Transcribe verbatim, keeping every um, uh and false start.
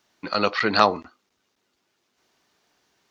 yn y prynhawn.